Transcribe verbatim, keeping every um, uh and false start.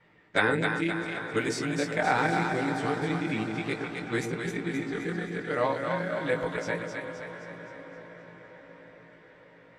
Tanti, quelle sindacali, quelli sono dei diritti, che anche questi, questi diritti ovviamente, però all'epoca sei.